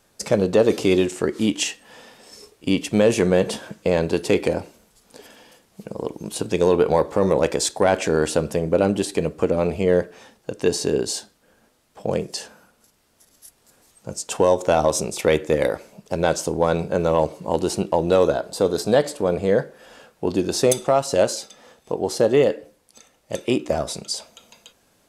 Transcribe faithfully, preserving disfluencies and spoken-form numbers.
It's kind of dedicated for each each measurement, and to take a, you know, a little, something a little bit more permanent like a scratcher or something, but I'm just going to put on here that this is point, that's twelve thousandths right there, and that's the one, and then I'll, I'll just I'll know that. So this next one here, we'll do the same process, but we'll set it at eight thousandths.